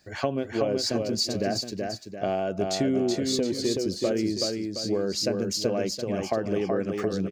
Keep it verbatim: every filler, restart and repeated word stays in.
Helmut was sentenced to death. To death. Uh, the two uh, the two associates, his buddies, buddies, were sentenced to like you know hard labor in the prison.